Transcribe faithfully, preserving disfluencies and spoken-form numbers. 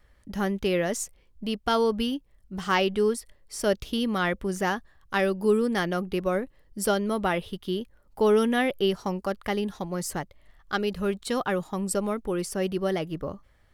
ধনতেৰছ, দীপাৱৱী, ভাই দুজ, ষঠী মাৰ পূজা আৰু গুৰু নানক দেৱৰ জন্ম বাৰ্ষিকী ক'ৰোনাৰ এই সংকটকালীন সময়ছোৱাত আমি ধৈৰ্য আৰু সংযমৰ পৰিচয় দিব লাগিব।